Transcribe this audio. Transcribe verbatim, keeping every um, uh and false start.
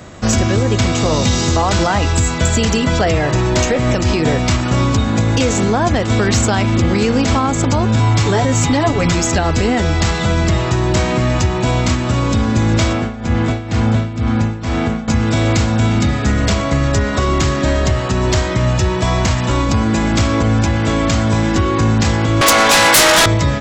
stability control, fog lights, C D player, trip computer. Is love at first sight really possible? Let us know when you stop in.